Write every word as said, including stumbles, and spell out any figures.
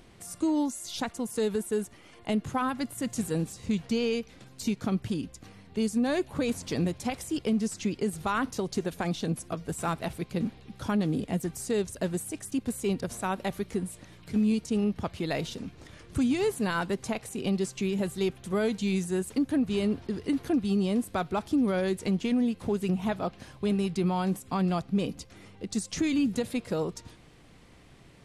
school shuttle services, and private citizens who dare to compete. There's no question the taxi industry is vital to the functions of the South African economy, as it serves over sixty percent of South Africa's commuting population. For years now, the taxi industry has left road users inconven- inconvenienced by blocking roads and generally causing havoc when their demands are not met. It is truly difficult